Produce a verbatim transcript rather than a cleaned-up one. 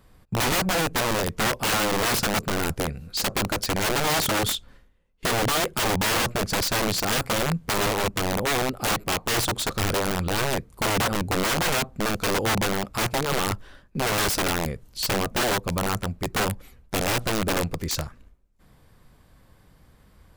Mga balitang na ito ang nasagot na natin sapagkat sinabi ng Jesus, hindi ang bawat nagsasabi sa akin, Panginoon, Panginoon ay papasok sa kaharian ng langit, kundi ang gumaganap ng kalooban ng aking Ama na nasa langit. Sa Mateo, Kabanatang pito, talatang dalawampu't isa.